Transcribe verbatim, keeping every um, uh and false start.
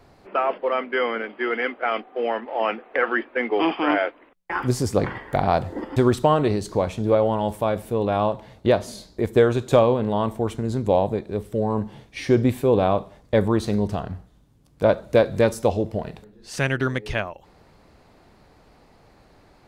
stop what I'm doing and do an impound form on every single mm-hmm. scratch. This is like bad. To respond to his question, do I want all five filled out? Yes. If there's a tow and law enforcement is involved, the form should be filled out every single time. That, that, that's the whole point. Senator McKell.